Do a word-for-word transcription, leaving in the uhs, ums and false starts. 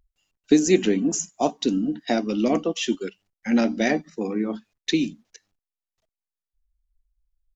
Fizzy drinks often have a lot of sugar and are bad for your teeth.